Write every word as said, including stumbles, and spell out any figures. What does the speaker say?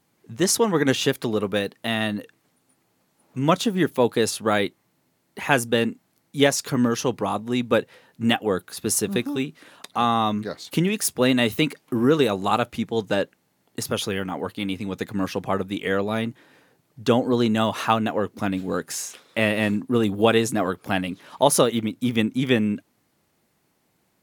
This one we're going to shift a little bit, and much of your focus, right, has been, yes, commercial broadly, but network specifically. Mm-hmm. Um, yes. Can you explain, I think really a lot of people that especially are not working anything with the commercial part of the airline don't really know how network planning works and, and really what is network planning. Also, even even even